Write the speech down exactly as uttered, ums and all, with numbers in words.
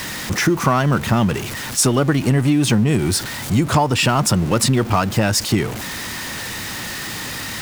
True crime or comedy, celebrity interviews or news, you call the shots on what's in your podcast queue.